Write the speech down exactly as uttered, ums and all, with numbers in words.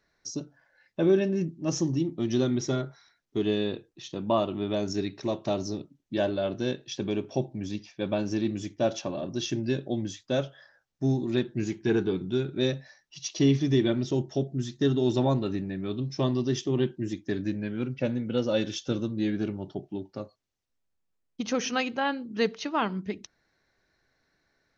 Ya, böyle, ne nasıl diyeyim, önceden mesela, böyle, işte, bar ve benzeri club tarzı yerlerde, işte, böyle, pop müzik ve benzeri müzikler çalardı. Şimdi o müzikler bu rap müziklere döndü ve hiç keyifli değil. Ben mesela o pop müzikleri de o zaman da dinlemiyordum. Şu anda da, işte, o rap müzikleri dinlemiyorum. Kendimi biraz ayrıştırdım diyebilirim o topluluktan. Hiç hoşuna giden rapçi var mı peki?